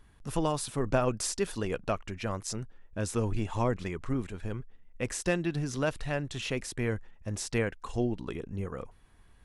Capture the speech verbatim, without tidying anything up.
The philosopher bowed stiffly at Doctor Johnson, as though he hardly approved of him, extended his left hand to Shakespeare, and stared coldly at Nero.